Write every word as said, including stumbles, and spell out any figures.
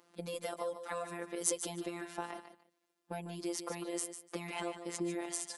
Indeed, the old proverb is again verified. Where need is greatest, there help is nearest.